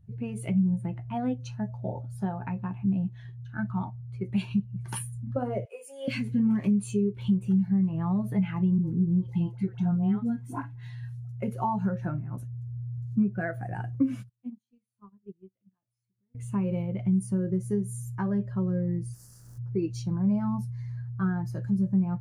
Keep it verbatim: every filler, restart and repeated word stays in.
toothpaste, and he was like, I like charcoal, so I got him a charcoal toothpaste. But Izzy has been more into painting her nails and having me paint her toenails and stuff. It's all her toenails. Let me clarify that. And she saw these and got super excited. And so this is L A Colors Create Shimmer Nails. Uh, so it comes with a nail